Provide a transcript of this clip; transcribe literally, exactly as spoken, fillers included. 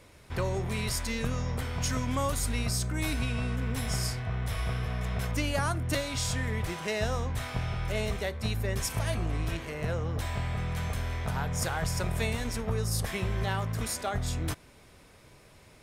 Though we still drew mostly screens, Deontay sure did hell, and that defense finally held. Odds are some fans will scream now to start you.